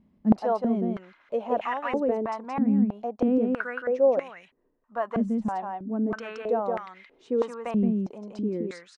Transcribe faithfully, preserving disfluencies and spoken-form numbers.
Until then, it had always been to Mary a day of great joy. But this time, when the day dawned, she was bathed in tears.